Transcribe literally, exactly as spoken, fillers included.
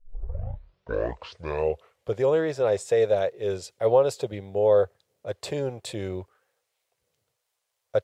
box now. But the only reason I say that is I want us to be more attuned to a